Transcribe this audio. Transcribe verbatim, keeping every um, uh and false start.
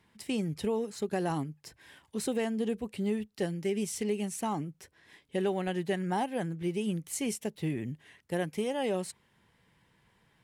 Tvintrå så galant, och så vänder du på knuten, det är visserligen sant. Jag lånar du den märren blir det inte sista turn, garanterar jag.